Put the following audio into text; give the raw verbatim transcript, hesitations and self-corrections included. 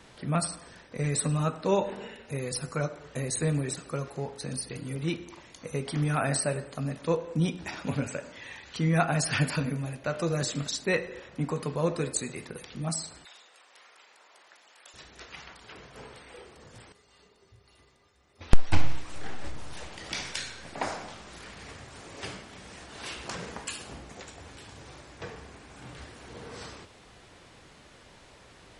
きます。えー、その後、えー、桜、えー、末森桜子先生により、えー、君は愛されたためとに、ごめんなさい。君は愛されたため生まれたと題しまして、御言葉を取り次いでいただきます。